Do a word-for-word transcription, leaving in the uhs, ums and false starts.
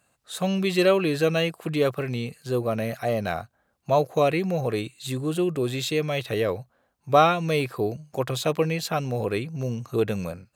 संबिजिराव लिरजानाय खुदियाफोरनि जौगानाय आयेना मावख'आरि महरै जिगुजौ द'जिसे मायथाइयाव बा मईखौ गथ'साफोरनि सान महरै मुं होदोंमोन।